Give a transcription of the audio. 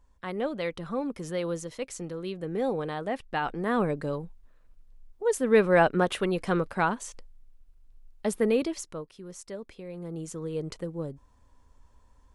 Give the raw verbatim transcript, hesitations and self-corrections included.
I know they're to home 'cause they was a-fixin' to leave the mill when I left 'bout an hour ago. Was the river up much when you come across?" As the native spoke, he was still peering uneasily into the wood.